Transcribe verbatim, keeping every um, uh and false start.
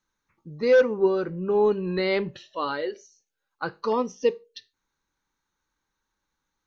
There were no named files, a concept